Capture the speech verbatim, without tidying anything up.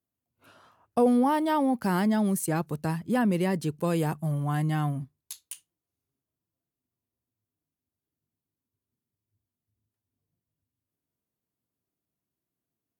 Ọwụwa anyanwụ ka anyanwụ si apụta, ya mere a ji kpọọ ya ọwụwa anyanwụ.